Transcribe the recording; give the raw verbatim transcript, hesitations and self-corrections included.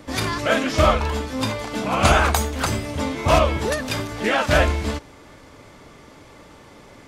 Benjamin! Ah! Oh! Yes,